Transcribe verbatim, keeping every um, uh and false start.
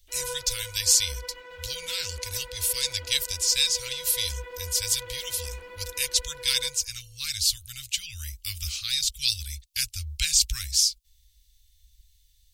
every time they see it. Blue Nile can help you find the gift that says how you feel and says it beautifully, with expert guidance and a wide assortment of jewelry of the highest quality at the best price.